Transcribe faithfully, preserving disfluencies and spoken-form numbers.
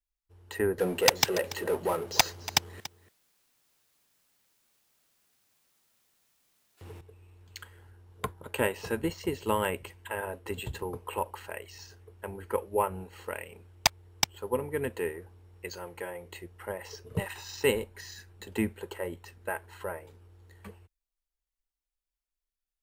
Two of them get selected at once. Okay, so this is like our digital clock face, and we've got one frame. So what I'm going to do is I'm going to press F six to duplicate that frame.